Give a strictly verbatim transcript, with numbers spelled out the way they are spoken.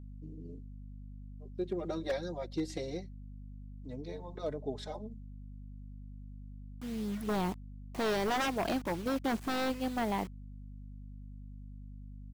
Nói chung là đơn giản là chia sẻ những cái vấn đề trong cuộc sống. Ừ, dạ. Thì lâu lâu bọn em cũng đi cà phê nhưng mà là